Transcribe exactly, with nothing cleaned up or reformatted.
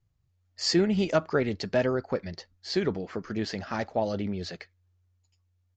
Soon he upgraded to better equipment, suitable for producing high-quality music.